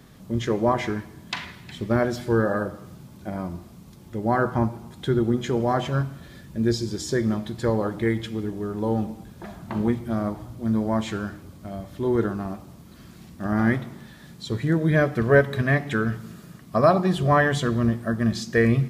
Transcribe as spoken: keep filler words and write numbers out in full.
windshield washer. So that is for our um, the water pump to the windshield washer, and this is a signal to tell our gauge whether we're low on uh, window washer uh, fluid or not. Alright, so here we have the red connector. A lot of these wires are going to are going to stay.